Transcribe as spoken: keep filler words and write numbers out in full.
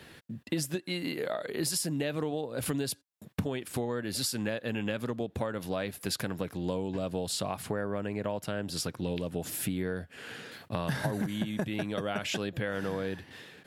is the is this inevitable from this point forward? Is this an, an inevitable part of life? This kind of like low level software running at all times. This like low level fear. Uh, are we being irrationally paranoid?